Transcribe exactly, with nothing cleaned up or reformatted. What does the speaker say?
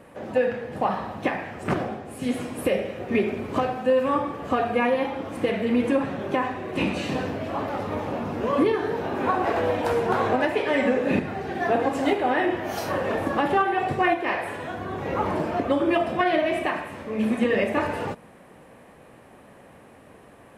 deux, trois, quatre, cinq, six, sept, huit. Rock devant, rock derrière, step demi-tour, quatre, bien. On a fait un et deux. On va continuer quand même. On va faire le mur trois et quatre. Donc mur trois, il y a le restart. Donc je vous dis le restart.